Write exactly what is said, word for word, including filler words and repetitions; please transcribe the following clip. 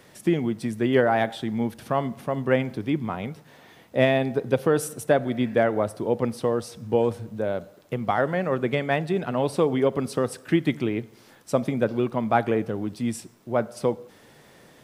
sixteen, which is the year I actually moved from, from Brain to DeepMind. And the first step we did there was to open source both the environment or the game engine, and also we open source critically something that will come back later, which is what so